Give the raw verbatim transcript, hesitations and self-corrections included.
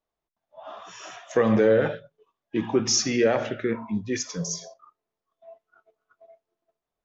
From there, he could see Africa in distance.